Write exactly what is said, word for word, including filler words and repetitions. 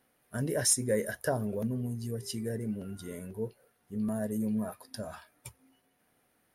andi asigaye atangwa n'Umujyi wa Kigali mu ngengo y'imari y'umwaka utaha